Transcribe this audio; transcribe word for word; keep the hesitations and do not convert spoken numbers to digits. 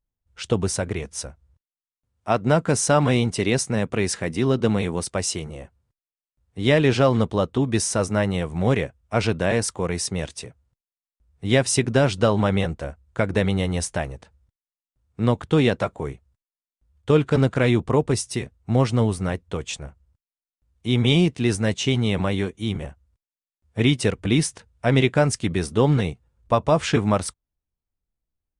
чтобы согреться. Однако самое интересное происходило до моего спасения. Я лежал на плоту без сознания в море, ожидая скорой смерти. Я всегда ждал момента, когда меня не станет. Но кто я такой? Только на краю пропасти можно узнать точно. Имеет ли значение мое имя? Риттер Плист, американский бездомный, попавший в морскую